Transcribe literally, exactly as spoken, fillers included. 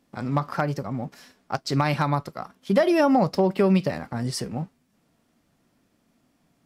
あの、幕張とかも、あっち舞浜とか。左上はもう東京みたいな感じですよ、もう。